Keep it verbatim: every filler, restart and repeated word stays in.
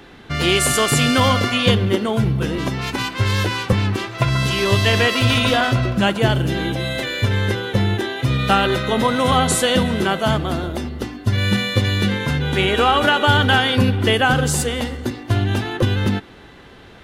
Eso sí no tiene nombre, yo debería callarme, tal como lo hace una dama. Pero ahora van a enterarse